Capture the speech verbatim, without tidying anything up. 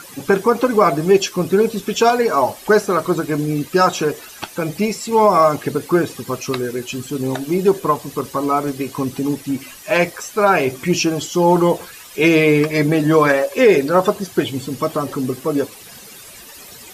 Per quanto riguarda invece i contenuti speciali, oh, questa è la cosa che mi piace tantissimo, anche per questo faccio le recensioni in un video, proprio per parlare dei contenuti extra, e più ce ne sono e, e meglio è. E nella fattispecie mi sono fatto anche un bel po' di